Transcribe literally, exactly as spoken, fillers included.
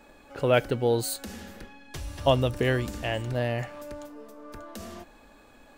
collectibles on the very end there.